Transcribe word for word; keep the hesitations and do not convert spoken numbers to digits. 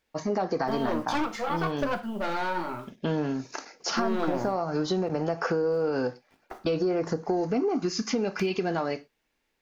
생각이 나긴 어, 난다. 참 좋아졌더라든가. 음, 음, 참 음. 그래서 요즘에 맨날 그 얘기를 듣고 맨날 뉴스 틀면 그 얘기만 나오니까